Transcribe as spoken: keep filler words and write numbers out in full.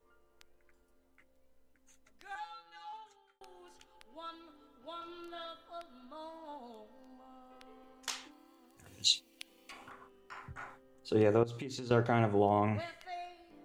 Girl knows one wonderful moment. So yeah, those pieces are kind of long.